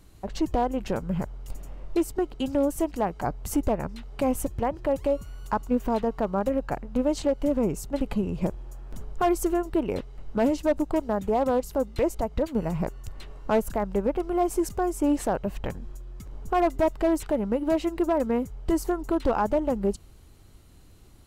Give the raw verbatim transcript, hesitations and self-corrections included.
Akshita lead role में है। इसमें एक इनोसेंट लड़का सीताराम कैसे प्लान करके अपने फादर का मर्डर का रिवेंज लेते हुए इसमें दिखाई गई है। और इस फिल्म के लिए महेश बाबू को Nandi awards for best actor मिला है और इसका आईएमडीबी रेटिंग मिला है six point six out of ten. और अब बात करें इसका रीमेक वर्जन के बारे में, तो इस फिल्म को दो अदर लैंग्वेज